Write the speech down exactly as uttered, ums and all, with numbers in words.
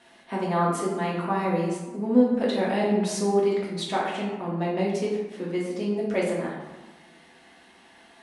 Having answered my inquiries, the woman put her own sordid construction on my motive for visiting the prisoner.